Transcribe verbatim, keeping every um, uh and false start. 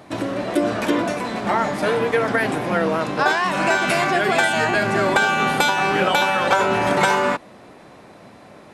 Alright, so we get our banjo player lined up. Alright, we got the banjo player now.